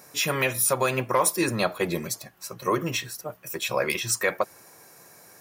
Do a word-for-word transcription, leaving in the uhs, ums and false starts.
чем между собой не просто из необходимости. Сотрудничество — это человеческая потребность.